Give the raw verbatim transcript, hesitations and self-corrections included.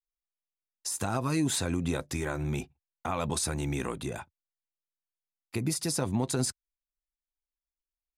Stávajú sa ľudia tyranmi, alebo sa nimi rodia? Keby ste sa v mocenskej